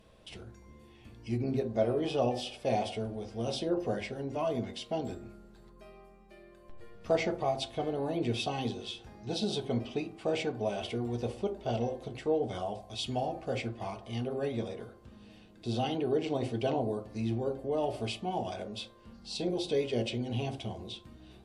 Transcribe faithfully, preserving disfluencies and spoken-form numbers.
You can get better results faster with less air pressure and volume expended. Pressure pots come in a range of sizes. This is a complete pressure blaster with a foot pedal, control valve, a small pressure pot, and a regulator. Designed originally for dental work, these work well for small items, single stage etching, and halftones.